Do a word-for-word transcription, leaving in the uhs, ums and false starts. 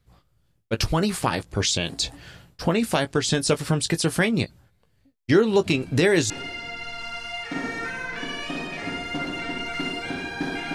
but twenty-five percent, twenty-five percent suffer from schizophrenia. You're looking, there is...